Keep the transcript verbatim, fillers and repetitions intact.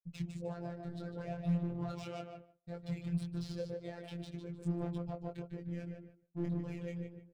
While actors Iran and Russia have taken specific actions to influence public opinion, including